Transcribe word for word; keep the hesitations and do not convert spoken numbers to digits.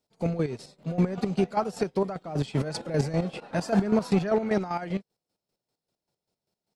como esse. Um momento em que cada setor da casa estivesse presente, recebendo uma singela homenagem